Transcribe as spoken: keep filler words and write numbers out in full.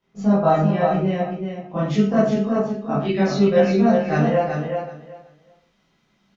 baliabidea kontsultatzeko aplikazio berri bat kalera kalera.